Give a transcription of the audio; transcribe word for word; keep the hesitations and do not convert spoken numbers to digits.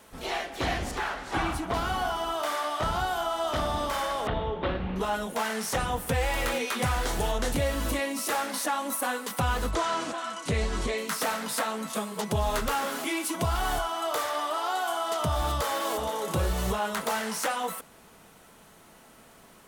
一起玩，温暖欢笑飞扬，我们天天向上散发的光，天天向上乘风破浪，一起玩，温暖欢笑。